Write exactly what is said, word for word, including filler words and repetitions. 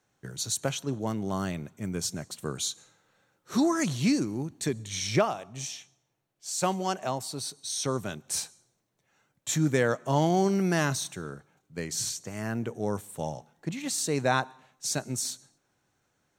especially one line in this next verse. Who are you to judge someone else's servant? To their own master they stand or fall. Could you just say that sentence